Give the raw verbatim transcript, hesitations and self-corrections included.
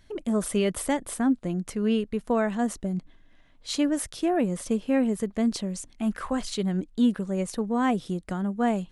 Ilse had set something to eat before her husband. She was curious to hear his adventures and questioned him eagerly as to why he had gone away.